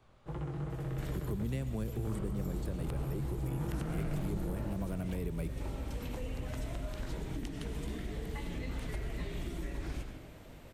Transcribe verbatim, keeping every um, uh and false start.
ikũmi na ĩmwe ũhũthithania maita na igana rĩa ikũmi nĩ ngiri ĩmwe na magana merĩ ma ikũmi.